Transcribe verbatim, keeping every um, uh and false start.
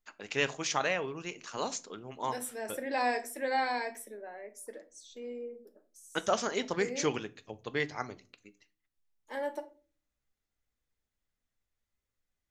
بعد كده يخشوا عليا ويقولوا لي انت خلصت، اقول لهم اه. بس بس ريلاكس ريلاكس ريلاكس ريلاكس شيء انت بس. اصلا ايه طبيعه اوكي. شغلك او طبيعه عملك انت؟ انا